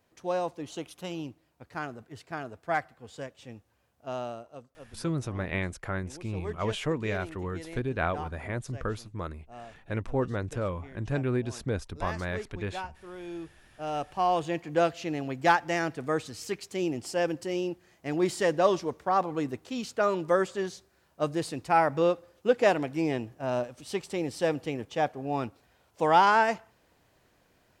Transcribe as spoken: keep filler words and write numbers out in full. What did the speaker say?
twelve through sixteen are kind of the, is kind of the practical section. Uh, of, of Pursuance of my aunt's kind scheme, I was shortly afterwards fitted out with a handsome purse of money uh, and a portmanteau, and tenderly dismissed upon my expedition. We got through uh, Paul's introduction, and we got down to verses sixteen and seventeen, and we said those were probably the keystone verses of this entire book. Look at them again, uh, sixteen and seventeen of chapter one. For I,